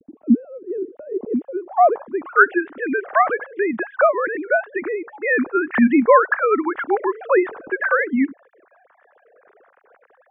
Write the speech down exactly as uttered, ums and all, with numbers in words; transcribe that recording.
Products they purchased and the products they discovered, investigate, scan for the two D barcode which will replace the current use.